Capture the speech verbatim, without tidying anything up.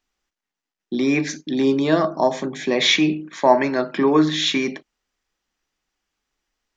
Leaves linear, often fleshy, forming a closed sheath.